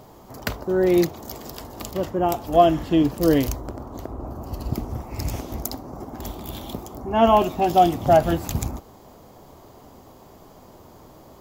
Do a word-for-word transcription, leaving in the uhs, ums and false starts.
three, flip it up, one, two, three. And that all depends on your preference.